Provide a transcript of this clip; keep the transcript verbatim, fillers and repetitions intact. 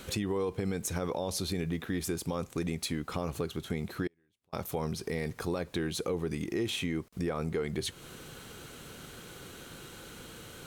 T-Royal payments have also seen a decrease this month, leading to conflicts between creators, platforms, and collectors over the issue. The ongoing disagreement